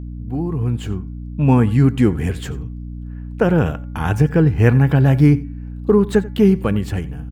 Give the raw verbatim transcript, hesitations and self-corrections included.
Bore हुन्छु, म YouTube हेर्छु, तर आजकल हेर्नका लागि रोचक केही पनि छैन।